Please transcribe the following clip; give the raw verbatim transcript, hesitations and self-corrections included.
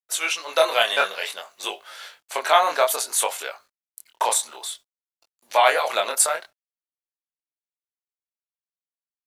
zwischen und dann rein in ja. den Rechner. So, von Canon gab es das in Software. Kostenlos. War ja auch lange Zeit.